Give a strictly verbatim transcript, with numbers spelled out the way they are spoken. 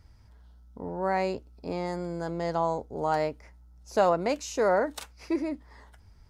right in the middle like so. And make sure